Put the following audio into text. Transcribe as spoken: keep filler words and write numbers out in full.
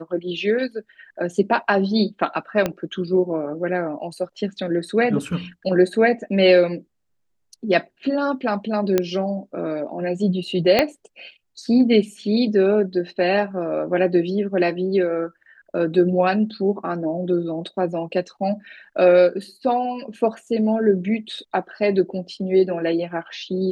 religieuse, euh, c'est pas à vie. Enfin, après, on peut toujours euh, voilà, en sortir si on le souhaite. Bien sûr. On le souhaite, mais euh, il y a plein, plein, plein de gens euh, en Asie du Sud-Est qui décident de faire, euh, voilà, de vivre la vie euh, de moine pour un an, deux ans, trois ans, quatre ans, euh, sans forcément le but après de continuer dans la hiérarchie